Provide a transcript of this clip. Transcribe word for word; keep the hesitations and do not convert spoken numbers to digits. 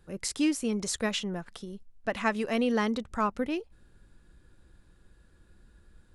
Excuse the indiscretion, Marquis, but have you any landed property?